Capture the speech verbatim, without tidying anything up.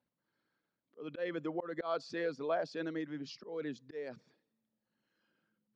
Brother David, the Word of God says the last enemy to be destroyed is death.